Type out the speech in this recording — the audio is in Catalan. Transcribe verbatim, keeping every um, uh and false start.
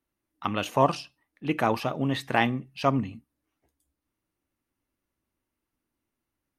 Amb l'esforç, li causa un estrany somni.